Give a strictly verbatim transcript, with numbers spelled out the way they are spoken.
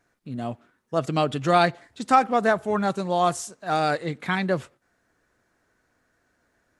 you know, left them out to dry. Just talked about that four nothing loss. Uh, it kind of